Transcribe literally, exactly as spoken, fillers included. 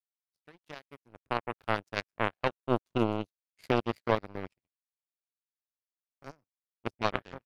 Straitjackets in the proper context are helpful tools to shoulder shrug emoji. Oh, with modern day.